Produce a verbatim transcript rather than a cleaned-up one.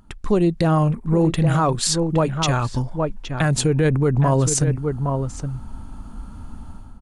Put it down, Roten House, Whitechapel, answered Edward Mollison.